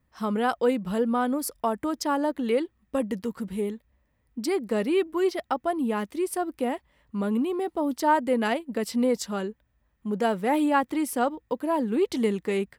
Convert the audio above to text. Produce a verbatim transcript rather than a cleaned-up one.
हमरा ओहि भलमानुस ऑटो चालक लेल बड्ड दुख भेल जे गरीब बूझि अपन यात्रीसभकेँ मङ्गनीमे पहुँचा देनाय गछने छल मुदा वैह यात्रीसभ ओकरा लूटि लेलकैक।